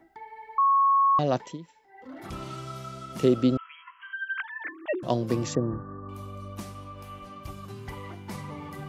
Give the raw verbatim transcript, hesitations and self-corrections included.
Latif, Tay Bin, Ong Beng Seng.